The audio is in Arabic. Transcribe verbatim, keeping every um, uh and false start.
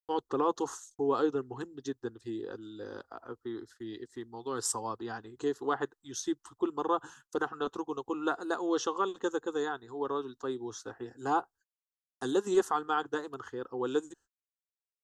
موضوع التلاطف هو أيضا مهم جدا في ال- في في في موضوع الصواب. يعني كيف واحد يصيب في كل مرة فنحن نتركه نقول لا لا هو شغال كذا كذا، يعني هو الرجل طيب وصحيح. لا، الذي يفعل معك دائما خير، أو الذي